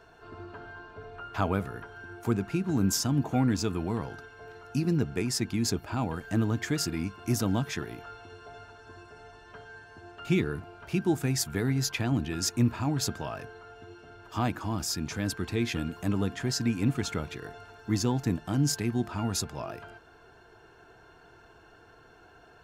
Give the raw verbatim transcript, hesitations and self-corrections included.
However, for the people in some corners of the world, even the basic use of power and electricity is a luxury. Here, people face various challenges in power supply. High costs in transportation and electricity infrastructure result in unstable power supply.